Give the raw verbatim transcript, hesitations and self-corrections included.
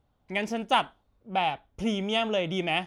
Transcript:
งั้นฉันจัดแบบพรีเมียมเลยดีไหม